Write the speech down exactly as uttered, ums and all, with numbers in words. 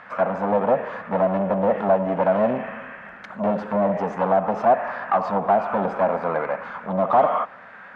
Terres de l'Ebre, demanem també l'alliberament dels peatges de l'A P set al seu pas per les Terres de l'Ebre. Un acord